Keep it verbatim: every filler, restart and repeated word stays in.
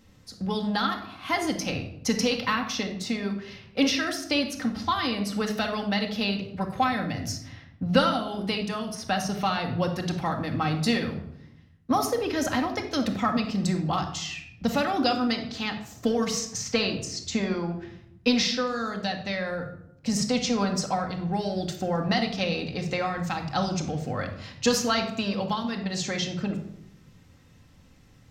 will not hesitate to take action to ensure states' compliance with federal Medicaid requirements, though they don't specify what the department might do. Mostly because I don't think the department can do much. The federal government can't force states to ensure that their constituents are enrolled for Medicaid if they are in fact eligible for it. Just like the Obama administration couldn't